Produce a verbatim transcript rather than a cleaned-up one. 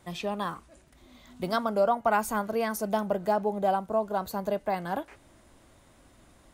nasional. Dengan mendorong para santri yang sedang bergabung dalam program Santripreneur,